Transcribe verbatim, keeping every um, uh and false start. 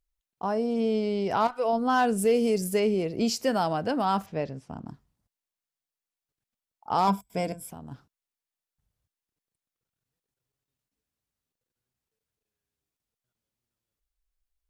Ay abi onlar zehir zehir. İçtin ama değil mi? Aferin sana. Aferin sana.